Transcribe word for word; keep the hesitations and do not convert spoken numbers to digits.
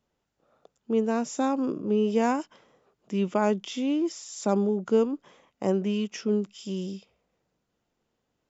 Manasseh Meyer, Devagi Sanmugam and Lee Choon Kee